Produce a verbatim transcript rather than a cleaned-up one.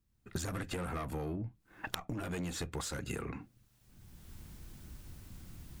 Zavrtěl hlavou a unaveně se posadil.